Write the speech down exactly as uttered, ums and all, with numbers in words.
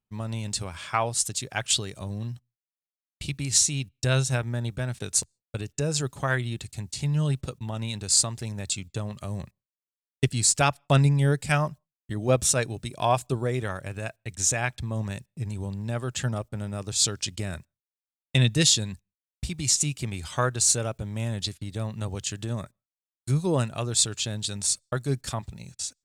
money into a house that you actually own. P P C does have many benefits, but it does require you to continually put money into something that you don't own. If you stop funding your account, your website will be off the radar at that exact moment, and you will never turn up in another search again. In addition, P P C can be hard to set up and manage if you don't know what you're doing. Google and other search engines are good companies,